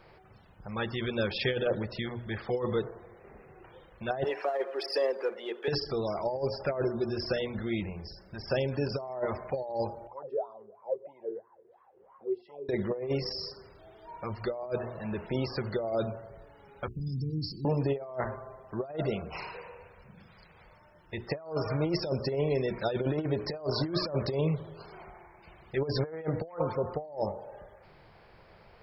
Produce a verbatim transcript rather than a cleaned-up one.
I might even have shared that with you before, but ninety-five percent of the epistle are all started with the same greetings, the same desire of Paul or John or Peter, wishing the grace of God and the peace of God upon those whom they are writing. It tells me something, and it, I believe it tells you something. It was very important for Paul